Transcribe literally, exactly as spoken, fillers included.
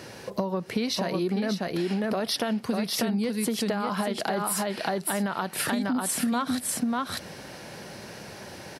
europäischer, europäischer Ebene. Ebene. Deutschland positioniert, Deutschland positioniert sich da halt als, halt als eine Art Friedensmacht. Eine Art Friedensmacht.